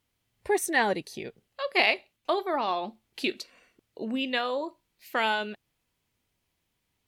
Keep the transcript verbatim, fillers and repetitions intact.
Personality cute. Okay. Overall, cute. We know from